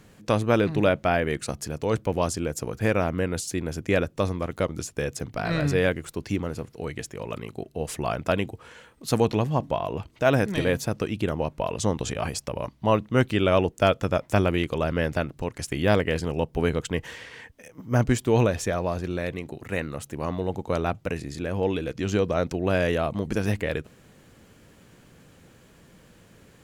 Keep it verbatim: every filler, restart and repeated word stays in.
Taas välillä mm. tulee päiviä, kun sä oot silleen, että oispa vaan silleen, että sä voit herää mennä sinne, sä tiedät tasan tarkkaan, mitä sä teet sen päivän. Mm. Ja sen jälkeen, kun sä tulet himaan, niin sä voit oikeasti olla niinku offline. Tai niinku, sä voit olla vapaalla. Tällä hetkellä, niin. että sä et ole ikinä vapaalla. Se on tosi ahdistavaa. Mä oon nyt mökillä ollut tä- tätä, tällä viikolla ja menen tämän podcastin jälkeen sinne loppuviikoksi, niin mä en pysty olemaan siellä vaan silleen niinku rennosti, vaan mulla on koko ajan läppärisiä silleen hollille, että jos jotain tulee ja mun pitäisi ehkä editoida.